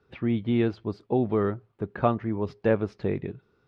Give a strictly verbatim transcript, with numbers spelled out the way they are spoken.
Three years was over, the country was devastated.